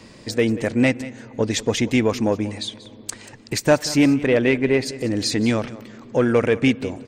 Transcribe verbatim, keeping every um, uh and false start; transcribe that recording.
de Internet o dispositivos móviles. Estad siempre alegres en el Señor. Os lo repito,